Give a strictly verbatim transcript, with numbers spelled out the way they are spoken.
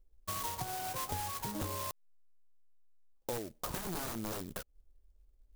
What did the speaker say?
Oh, come on, Link.